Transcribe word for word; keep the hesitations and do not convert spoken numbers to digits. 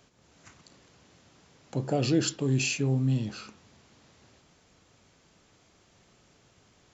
покажи что еще умеешь